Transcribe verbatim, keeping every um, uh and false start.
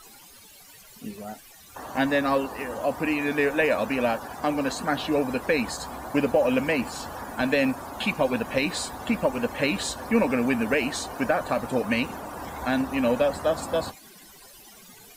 He's like, and then I'll I'll put it in a lyric later. I'll be like, I'm gonna smash you over the face with a bottle of mace, and then keep up with the pace, keep up with the pace. You're not gonna win the race with that type of talk, mate. And you know that's that's that's.